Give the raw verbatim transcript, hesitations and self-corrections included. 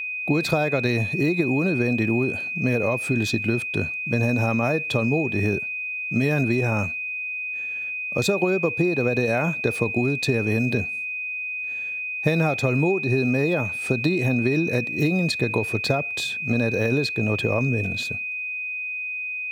Gud trækker det ikke unødvendigt ud med at opfylde sit løfte, men han har meget tålmodighed, mere end vi har. Og så røber Peter, hvad det er, der får Gud til at vente. Han har tålmodighed med jer, fordi han vil, at ingen skal gå fortabt, men at alle skal nå til omvendelse.